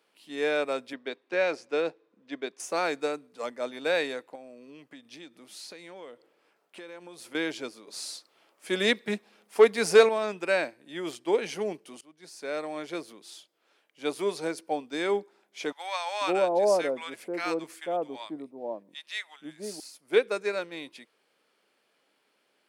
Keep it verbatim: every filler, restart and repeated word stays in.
que era de Betesda, de Betsaida, da Galileia, com um pedido: Senhor, queremos ver Jesus. Filipe foi dizê-lo a André, e os dois juntos o disseram a Jesus. Jesus respondeu: chegou a hora, a hora de ser glorificado, de ser glorificado o Filho do Homem. Filho do Homem. E digo-lhes, digo, verdadeiramente,